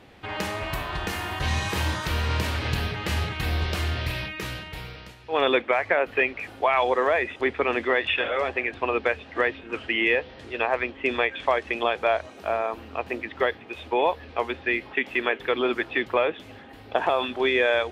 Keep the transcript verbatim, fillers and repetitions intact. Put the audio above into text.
When I look back, I think, wow, what a race. We put on a great show. I think it's one of the best races of the year. You know, having teammates fighting like that, um, I think is great for the sport. Obviously, two teammates got a little bit too close. Um, we, uh,